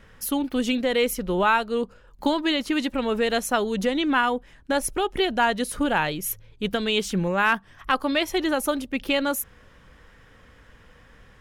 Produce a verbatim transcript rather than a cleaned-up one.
assuntos de interesse do agro, com o objetivo de promover a saúde animal das propriedades rurais e também estimular a comercialização de pequenas